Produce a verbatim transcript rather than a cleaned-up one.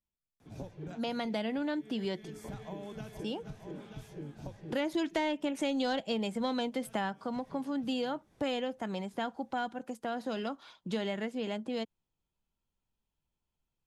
Me mandaron un antibiótico, ¿sí? Resulta de que el señor en ese momento estaba como confundido, pero también estaba ocupado porque estaba solo. Yo le recibí el antibiótico.